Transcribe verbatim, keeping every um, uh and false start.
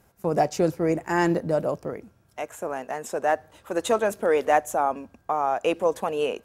for that Children's Parade and the Adult Parade. Excellent. And so that, for the Children's Parade, that's um, uh, April twenty-eighth.